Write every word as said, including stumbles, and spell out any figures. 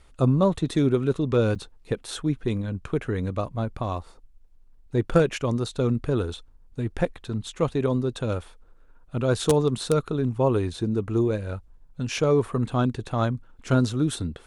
A multitude of little birds kept sweeping and twittering about my path. They perched on the stone pillars, they pecked and strutted on the turf, and I saw them circle in volleys in the blue air, and show from time to time translucent